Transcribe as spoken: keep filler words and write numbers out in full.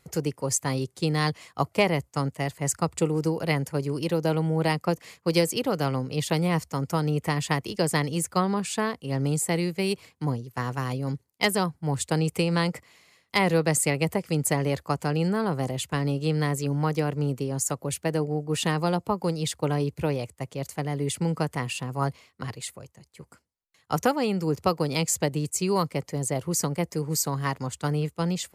hatodik osztályig kínál a kerettantervhez kapcsolódó rendhagyó irodalomórákat, hogy az irodalom és a nyelvtan tanítását igazán izgalmassá, élményszerűvé, maivá váljon. Ez a mostani témánk. Erről beszélgetek Vincellér Katalinnal, a Verespálné Gimnázium magyar média szakos pedagógusával, a Pagony iskolai projektekért felelős munkatársával. Már is folytatjuk. A tavaly indult Pagony expedíció a kétezer-huszonkettő-huszonhármas tanévban is